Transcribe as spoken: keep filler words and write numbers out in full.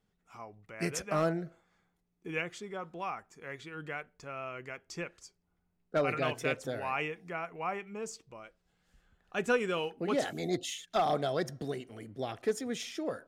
how bad it's it is. Un- it actually got blocked. Actually, or got uh, got tipped. Probably I don't know if that's there. why it got why it missed, but I tell you though. Well, yeah, I mean it's oh no, it's blatantly blocked because it was short.